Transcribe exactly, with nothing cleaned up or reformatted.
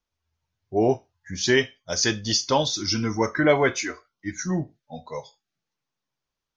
Oh, tu sais, à cette distance je ne vois que la voiture, et floue, encore.